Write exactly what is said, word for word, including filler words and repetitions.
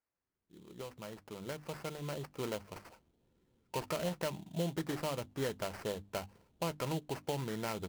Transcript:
jos mä istuin leffassa, niin mä istuin leffassa. Koska ehkä mun piti saada tietää se, että vaikka nukkus pommiin näytös